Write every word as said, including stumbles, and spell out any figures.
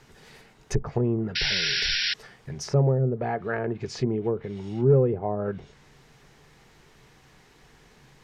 to clean the paint. And somewhere in the background, you can see me working really hard